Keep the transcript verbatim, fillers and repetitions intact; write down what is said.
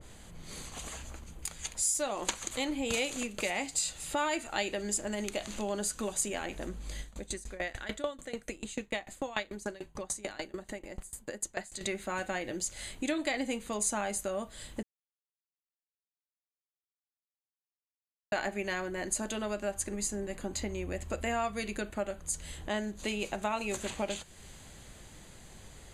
So in here you get five items and then you get a bonus glossy item, which is great. I don't think that you should get four items and a glossy item. I think it's it's best to do five items. You don't get anything full size though. It's that every now and then, so I don't know whether that's going to be something they continue with, but they are really good products and the value of the product